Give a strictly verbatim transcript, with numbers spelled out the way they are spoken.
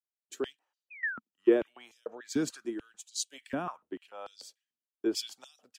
yet we have resisted the urge to speak out because this is not the